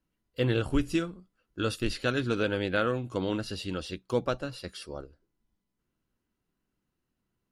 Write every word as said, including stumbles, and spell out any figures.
En el juicio, los fiscales lo denominaron como un asesino psicópata sexual.